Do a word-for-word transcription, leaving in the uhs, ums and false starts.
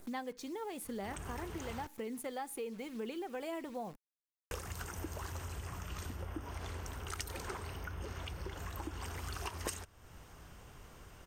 நாங்க சின்ன வயசுல கரண்ட் இல்லனா ஃப்ரெண்ட்ஸ் எல்லாம் சேர்ந்து வெளியில விளையாடுவோம்.